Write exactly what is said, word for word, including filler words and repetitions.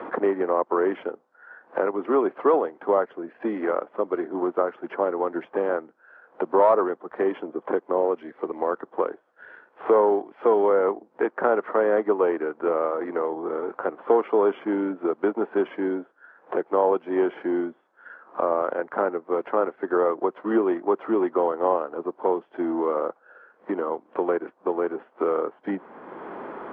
Canadian operation. And it was really thrilling to actually see uh, somebody who was actually trying to understand the broader implications of technology for the marketplace. So, so uh, it kind of triangulated, uh, you know, uh, kind of social issues, uh, business issues, technology issues, uh, and kind of uh, trying to figure out what's really what's really going on, as opposed to, uh, you know, the latest the latest uh, speed